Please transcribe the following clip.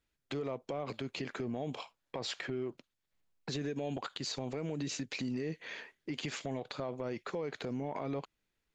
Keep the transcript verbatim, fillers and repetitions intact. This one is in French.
de la part de quelques membres parce que j'ai des membres qui sont vraiment disciplinés et qui font leur travail correctement alors